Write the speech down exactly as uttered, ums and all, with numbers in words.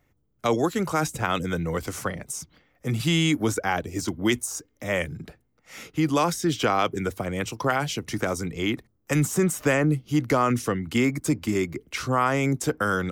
a working-class town in the north of France, and he was at his wits' end. He'd lost his job in the financial crash of two thousand eight, and since then, he'd gone from gig to gig trying to earn